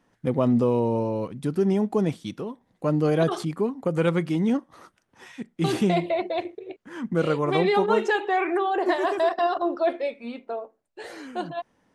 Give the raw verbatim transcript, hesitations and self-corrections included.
De cuando yo tenía un conejito, cuando era chico, cuando era pequeño, Ok. y me recordó Me un dio poco, mucha ternura un conejito.